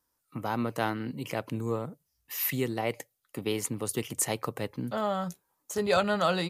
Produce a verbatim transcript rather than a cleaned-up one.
waren wir dann, ich glaube, nur vier Leute gewesen, was wirklich Zeit gehabt hätten. Ah, sind die anderen alle